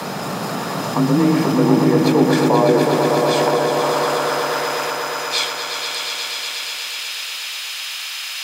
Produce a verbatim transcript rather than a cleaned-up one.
Underneath them there will be a Torx five